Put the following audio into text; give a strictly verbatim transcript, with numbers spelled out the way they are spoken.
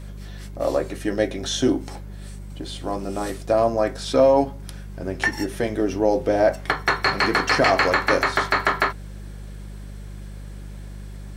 Uh, like if you're making soup, just run the knife down like so, and then keep your fingers rolled back and give a chop like this.